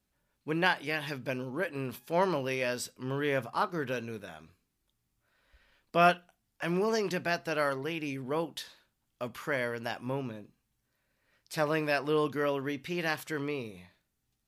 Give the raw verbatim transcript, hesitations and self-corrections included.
would not yet have been written formally as Maria of Agreda knew them. But I'm willing to bet that Our Lady wrote a prayer in that moment, telling that little girl, repeat after me,